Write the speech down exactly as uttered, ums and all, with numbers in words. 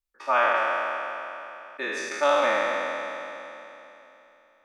Fire is coming.